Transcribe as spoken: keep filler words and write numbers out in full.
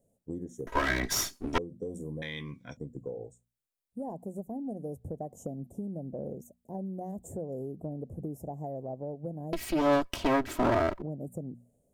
leadership ranks. Those, those remain, I think, the goals. Yeah, because if I'm one of those production team members, I'm naturally going to produce at a higher level when I feel cared for, when it's an